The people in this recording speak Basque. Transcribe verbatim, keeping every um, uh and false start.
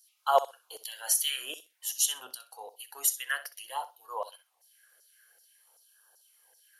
Haur eta gazteei zuzendutako ekoizpenak dira oro har.